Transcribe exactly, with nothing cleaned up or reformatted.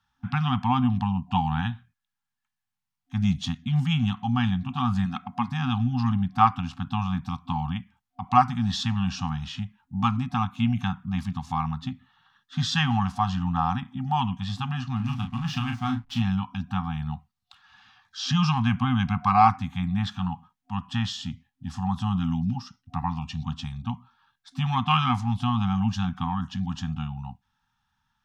Prendo le parole di un produttore che dice: in vigna, o meglio in tutta l'azienda, a partire da un uso limitato e rispettoso dei trattori, a pratiche di semino e sovesci, bandita la chimica dei fitofarmaci, si seguono le fasi lunari in modo che si stabiliscono le giuste connessioni tra il cielo e il terreno. Si usano dei preparati che innescano processi di formazione dell'humus, il preparato cinquecento, stimolatori della funzione della luce del calore, il cinquecentouno.